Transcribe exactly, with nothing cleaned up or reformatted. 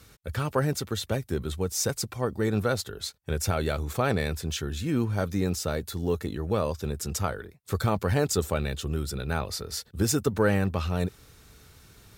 A comprehensive perspective is what sets apart great investors, and it's how Yahoo Finance ensures you have the insight to look at your wealth in its entirety. For comprehensive financial news and analysis, visit the brand behind